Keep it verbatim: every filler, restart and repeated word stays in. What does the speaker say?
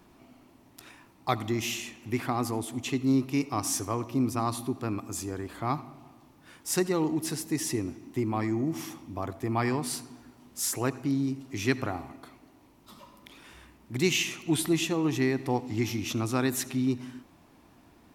A když vycházel s učedníky a s velkým zástupem z Jericha, seděl u cesty syn Timajův, Bartimajos, slepý žebrák. Když uslyšel, že je to Ježíš Nazarecký,